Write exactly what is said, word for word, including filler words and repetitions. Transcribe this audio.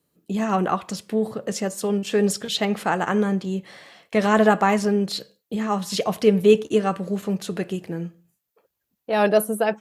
Ja, und auch das Buch ist jetzt so 'n schönes Geschenk für alle anderen, die gerade dabei sind, ja, sich auf dem Weg ihrer Berufung zu begegnen. Ja, und das ist einfach